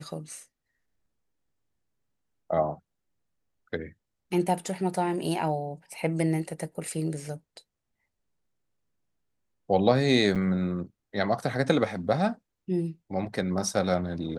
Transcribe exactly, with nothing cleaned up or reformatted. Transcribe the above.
خالص. اه، اوكي. انت بتروح مطاعم ايه او بتحب ان انت تاكل فين بالظبط؟ والله من يعني من اكتر الحاجات اللي بحبها مم. ممكن مثلا